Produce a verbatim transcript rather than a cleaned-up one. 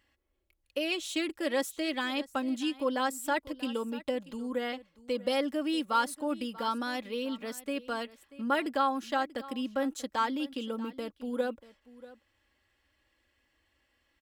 एह् सिड़क रस्ते राहें पणजी कोला सट्ठ किलोमीटर दूर ऐ ते Belagavi Vasco D gamma rail रस्ते पर मडगाँव शा तकरीबन छताली किलोमीटर पूरब